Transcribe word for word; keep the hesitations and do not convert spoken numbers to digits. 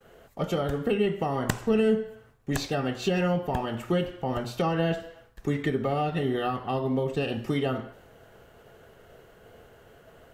Also, as a video, follow on Twitter. Please subscribe my channel, follow on Twitch, follow on Stardust. Please click the bell icon, you're all going to post it and tweet out.